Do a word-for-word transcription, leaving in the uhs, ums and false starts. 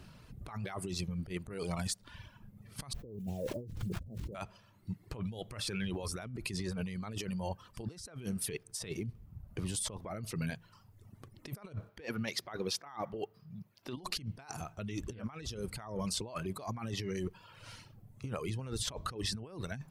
bang average, if I'm being brutally honest. Fast forward now, pressure, probably more pressure than he was then because he isn't a new manager anymore. But this Everton fit team, if we just talk about them for a minute, they've had a bit of a mixed bag of a start, but they're looking better. And the, the manager of Carlo Ancelotti, they've got a manager who, you know, he's one of the top coaches in the world, isn't he?